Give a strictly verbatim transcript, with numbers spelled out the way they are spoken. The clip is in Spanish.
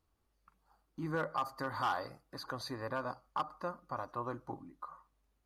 Ever After High es considerada apta para todo el público.